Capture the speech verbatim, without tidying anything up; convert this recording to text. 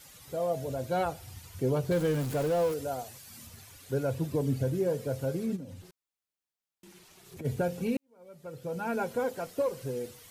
estaba por acá, que va a ser el encargado de la, de la subcomisaría de Casarino, que está aquí, va a haber personal acá, catorce